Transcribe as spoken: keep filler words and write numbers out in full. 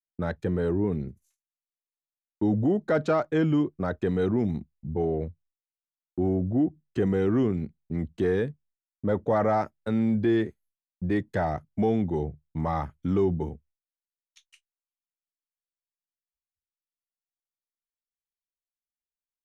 na Cameroon. Ugwu kacha elu na Cameroon bụ ugwu Cameroon nke mekwara ndị dịka Mongo ma Lobo.